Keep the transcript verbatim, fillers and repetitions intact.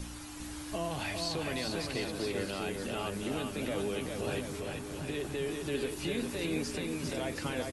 Oh, I have oh, so many on this case, believe it or not. Um, you wouldn't think I would, but there, there, there's a few things that I kind of